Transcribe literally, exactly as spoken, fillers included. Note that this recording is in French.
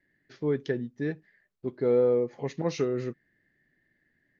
défauts et de qualités. Donc, euh, franchement, je, je